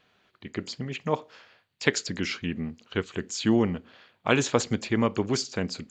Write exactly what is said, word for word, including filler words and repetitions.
Die gibt es nämlich noch. Texte geschrieben, Reflexion, alles, was mit Thema Bewusstsein zu